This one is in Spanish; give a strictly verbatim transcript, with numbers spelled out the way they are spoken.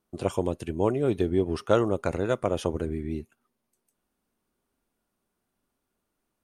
Contrajo matrimonio y debió buscar una carrera para sobrevivir.